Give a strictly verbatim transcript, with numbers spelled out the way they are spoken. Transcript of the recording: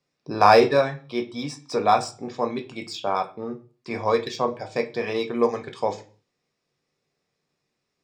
Leider geht dies zu Lasten von Mitgliedstaaten, die heute schon perfekte Regelungen getroffen